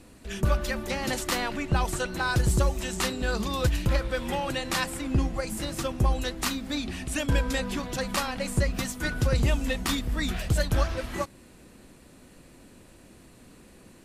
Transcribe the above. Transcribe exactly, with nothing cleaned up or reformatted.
Fuck Afghanistan, we lost a lot of soldiers in the hood. Every morning I see new racism on the T V. Zimmerman killed Trayvon, they say it's fit for him to be free. Say what the fuck.